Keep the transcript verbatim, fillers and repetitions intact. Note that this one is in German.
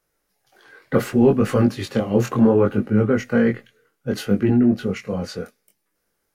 Davor befand sich der aufgemauerte Bürgersteig als Verbindung zur Straße.